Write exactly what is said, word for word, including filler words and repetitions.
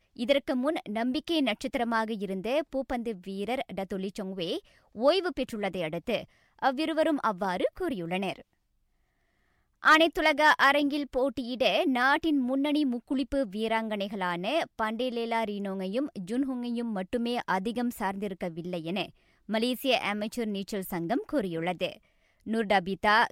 இதற்கு முன் நம்பிக்கை நட்சத்திரமாக இருந்த பூப்பந்து வீரர் டத்து லீ சொங்வே ஓய்வு பெற்றுள்ளதை அடுத்து அவ்விருவரும் அவ்வாறு கூறியுள்ளனர். அனைத்துலக அரங்கில் போட்டியிட நாட்டின் முன்னணி முக்குளிப்பு வீராங்கனைகளான பண்டேலேலா ரீனோங்கையும் ஜுன்ஹுங்கையும் மட்டுமே அதிகம் சார்ந்திருக்கவில்லை என மலேசிய அமெச்சூர் நீச்சல் சங்கம் கூறியுள்ளது. நூர்டாபிதா,